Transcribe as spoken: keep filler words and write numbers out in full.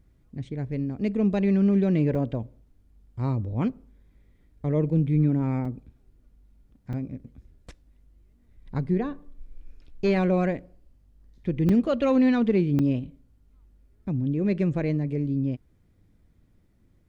Así la fent, no. Negro un pare un ullo negroto. Ah, bon. Alors continuen a, a, a curar. E allora, tutti nunca trovano un altro lignè. Ah, mon Dio, me che faremo aquel lignè?